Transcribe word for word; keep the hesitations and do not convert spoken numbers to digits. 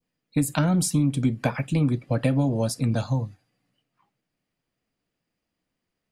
His arms seemed to be battling with whatever was in the hole.